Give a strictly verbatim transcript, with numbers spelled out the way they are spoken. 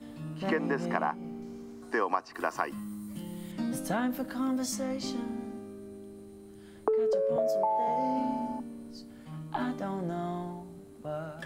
危険ですからでお待ちください。It's time for conversation. Catch up on some things I don't know, but